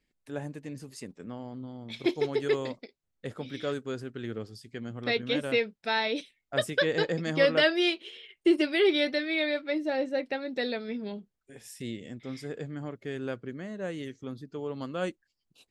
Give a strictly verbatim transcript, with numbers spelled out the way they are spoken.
la gente tiene suficiente. No, no, dos como yo es complicado y puede ser peligroso, así que mejor la Para que primera. sepáis. Así que es, es mejor Yo la... también, si supieras que yo también había pensado exactamente lo mismo. eh, Sí, entonces es mejor que la primera y el cloncito vos lo mandáis